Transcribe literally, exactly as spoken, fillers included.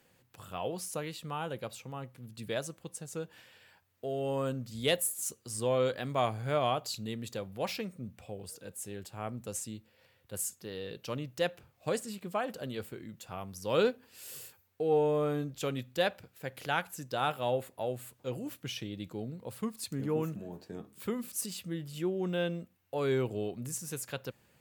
brauchst, sage ich mal. Da gab es schon mal diverse Prozesse. Und jetzt soll Amber Heard, nämlich der Washington Post, erzählt haben, dass sie, dass der Johnny Depp häusliche Gewalt an ihr verübt haben soll. Und Johnny Depp verklagt sie darauf auf Rufbeschädigung, auf fünfzig Millionen, Rufmord, ja. fünfzig Millionen Euro. Und dies ist jetzt gerade der